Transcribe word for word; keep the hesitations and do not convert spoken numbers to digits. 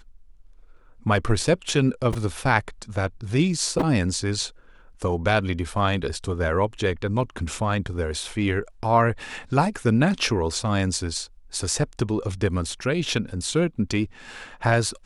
My perception of the fact that these sciences, though badly defined as to their object and not confined to their sphere, are, like the natural sciences, susceptible of demonstration and certainty, has